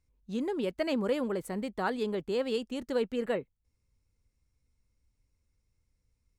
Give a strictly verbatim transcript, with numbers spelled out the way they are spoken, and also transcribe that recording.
இன்னும் எத்தனை முறை உங்களை சந்தித்தால் எங்கள் தேவையை தீர்த்து வைப்பீர்கள்?